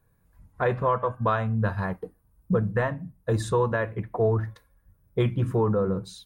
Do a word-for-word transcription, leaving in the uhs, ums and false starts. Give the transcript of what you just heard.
I thought of buying the hat, but then I saw that it cost eighty-four dollars.